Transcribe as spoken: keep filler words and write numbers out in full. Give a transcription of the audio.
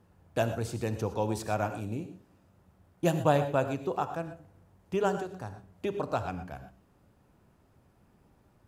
dan Presiden Jokowi sekarang ini, yang baik-baik itu akan dilanjutkan, dipertahankan.